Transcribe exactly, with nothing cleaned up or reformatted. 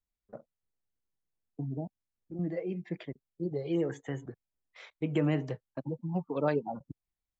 الفيلم ده الفيلم ده ايه الفكره؟ ايه ده؟ ايه يا استاذ ده؟ ايه الجمال ده؟ انا لسه شايفه قريب على فكره.